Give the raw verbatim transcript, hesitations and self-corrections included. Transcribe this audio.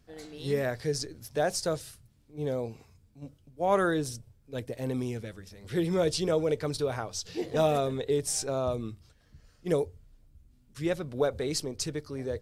You know what I mean? Yeah, because that stuff, you know, water is like the enemy of everything, pretty much, you know, when it comes to a house. um, it's, um, you know, if you have a wet basement, typically that